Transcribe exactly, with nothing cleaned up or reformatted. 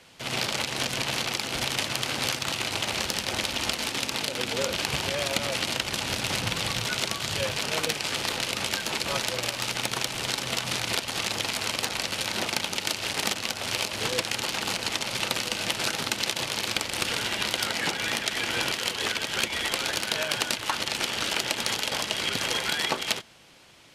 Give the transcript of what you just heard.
Really good. Yeah, no. Yeah, really not bad.